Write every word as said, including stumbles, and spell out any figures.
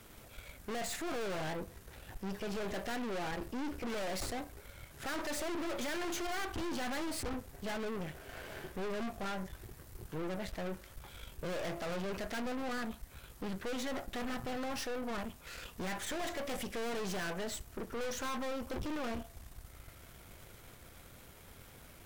Mas foram e que a gente está no ar e começa, falta sempre, já não chegou aqui, já vai assim, já amanhã. Ainda um quadro, ainda bastante. É, então a gente está no ar e depois torna a perna ao chão no ar. E há pessoas que até ficam aleijadas porque não sabem continuar.